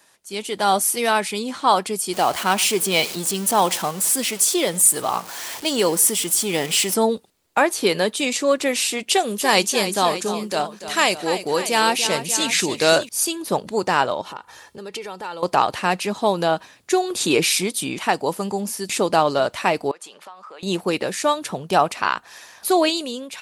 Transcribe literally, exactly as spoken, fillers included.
截止到四月二十一号，这起倒塌事件已经造成四十七人死亡，另有四十七人失踪。而且呢，据说这是正在建造中的泰国国家审计署的新总部大楼哈。那么这幢大楼倒塌之后呢，中铁时局泰国分公司受到了泰国警方和议会的双重调查。作为一名